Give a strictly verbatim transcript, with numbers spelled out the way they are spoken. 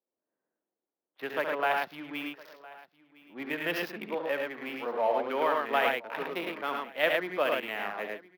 Just like the last few weeks, we've been missing people every week. Revolving door, like, I think um, everybody now has